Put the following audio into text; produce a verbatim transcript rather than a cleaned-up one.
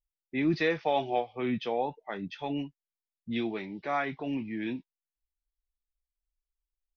表姐放學去左葵涌耀榮街公園